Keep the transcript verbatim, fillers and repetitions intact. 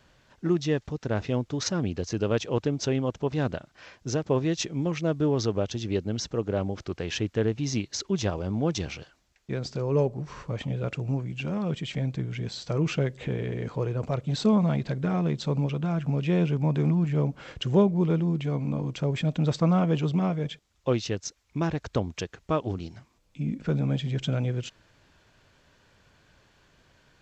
Ludzie potrafią tu sami decydować o tym, co im odpowiada. Zapowiedź można było zobaczyć w jednym z programów tutejszej telewizji z udziałem młodzieży. Jeden z teologów właśnie zaczął mówić, że Ojciec Święty już jest staruszek, chory na Parkinsona i tak dalej, co on może dać młodzieży, młodym ludziom, czy w ogóle ludziom. No, trzeba się nad tym zastanawiać, rozmawiać. Ojciec Marek Tomczyk, Paulin. I w pewnym momencie dziewczyna nie wytrzymała.